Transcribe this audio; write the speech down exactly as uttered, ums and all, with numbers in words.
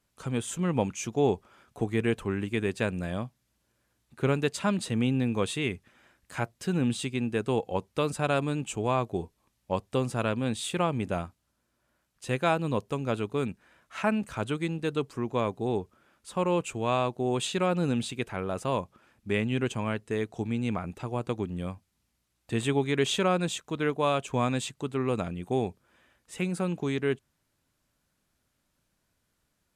하며 숨을 멈추고 고개를 돌리게 되지 않나요? 그런데 참 재미있는 것이 같은 음식인데도 어떤 사람은 좋아하고 어떤 사람은 싫어합니다. 제가 아는 어떤 가족은 한 가족인데도 불구하고 서로 좋아하고 싫어하는 음식이 달라서 메뉴를 정할 때 고민이 많다고 하더군요. 돼지고기를 싫어하는 식구들과 좋아하는 식구들로 나뉘고 생선구이를